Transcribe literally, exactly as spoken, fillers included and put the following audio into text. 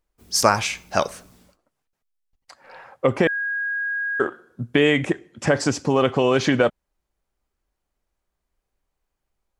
slash health. Okay. Big Texas political issue that